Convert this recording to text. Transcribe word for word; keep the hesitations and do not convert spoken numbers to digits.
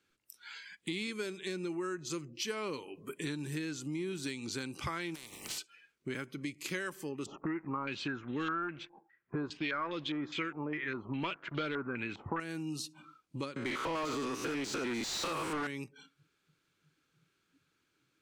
Even in the words of Job, in his musings and pinings, we have to be careful to scrutinize his words. His theology certainly is much better than his friends, but because of the things that he's suffering,